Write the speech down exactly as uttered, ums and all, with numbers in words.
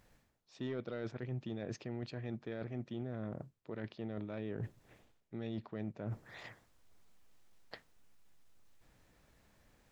Sí, otra vez Argentina. Es que hay mucha gente de Argentina por aquí en Outlier. Me di cuenta.